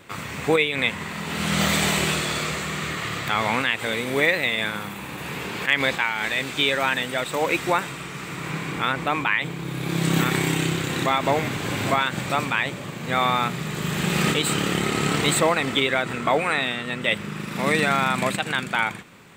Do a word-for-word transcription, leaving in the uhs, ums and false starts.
Phú Yên này. Rồi còn cái này Thừa Thiên Huế thì hai mươi tờ để em chia ra này do số ít quá. Đó, tám bảy ba bốn ba tám bảy do ít, ít số này em chia ra thành bốn này nhanh vậy. Mỗi mỗi sách năm tờ.